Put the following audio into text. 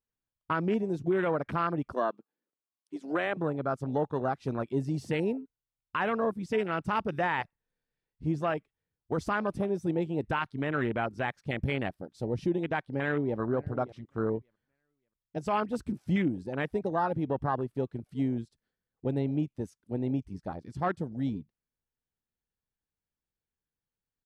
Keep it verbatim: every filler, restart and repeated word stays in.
I'm meeting this weirdo at a comedy club. He's rambling about some local election. Like, is he sane? I don't know if he's sane. And on top of that, he's like, we're simultaneously making a documentary about Zach's campaign efforts. So we're shooting a documentary. We have a real production crew. And so I'm just confused. And I think a lot of people probably feel confused when they meet this, when they meet these guys. It's hard to read.